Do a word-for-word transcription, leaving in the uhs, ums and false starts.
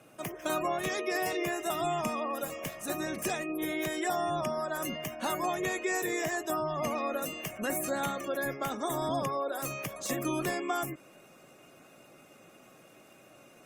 هوای گریه دارم ز دلتنگی یارم، هوای گریه دارم مثل ابر بهارم. چگونه من